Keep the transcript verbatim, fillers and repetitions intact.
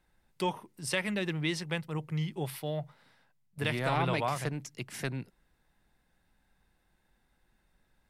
toch zeggen dat je ermee bezig bent, maar ook niet au fond de recht ja, aan willen wagen. Ik vind, ik vind